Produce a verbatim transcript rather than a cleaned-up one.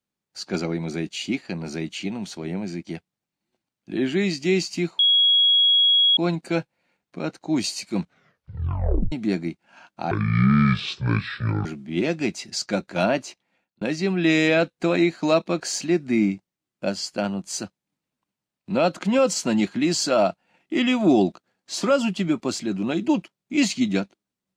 — сказала ему зайчиха на зайчином своем языке. — Лежи здесь тихонько под кустиком, не бегай, а есть начнешь бегать, скакать, на земле от твоих лапок следы останутся. Наткнется на них лиса или волк, сразу тебе по следу найдут и съедят.